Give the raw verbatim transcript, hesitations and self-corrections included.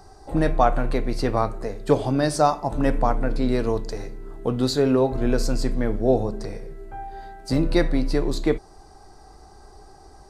अपने पार्टनर के पीछे भागते हैं, जो हमेशा अपने पार्टनर के लिए रोते हैं, और दूसरे लोग रिलेशनशिप में वो होते हैं जिनके पीछे उसके